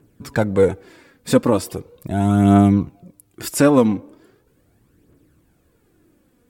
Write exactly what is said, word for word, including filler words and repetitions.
Как бы все просто. В целом